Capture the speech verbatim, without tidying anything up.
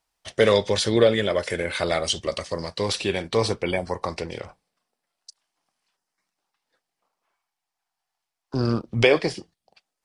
Pero por seguro alguien la va a querer jalar a su plataforma. Todos quieren, todos se pelean por contenido. Mm, veo que